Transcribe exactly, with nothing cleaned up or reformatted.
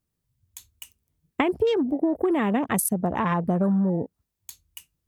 An fi yin bukukuwan ran Asabar a garinmu.